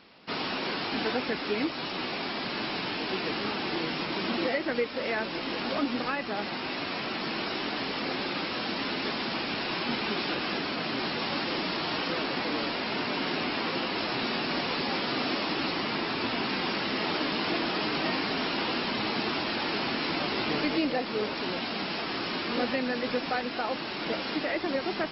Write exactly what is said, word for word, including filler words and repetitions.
Wie soll das jetzt gehen? Der L K W zuerst. Und unten breiter. Wir gehen gleich los. Mal sehen, wenn wir das beides da auf... Der L K W rückwärts